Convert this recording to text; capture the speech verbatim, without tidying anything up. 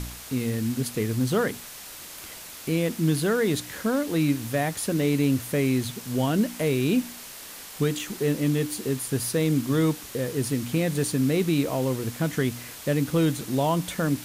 in the state of Missouri. And Missouri is currently vaccinating phase one A, which, and it's it's the same group as in Kansas and maybe all over the country. That includes long-term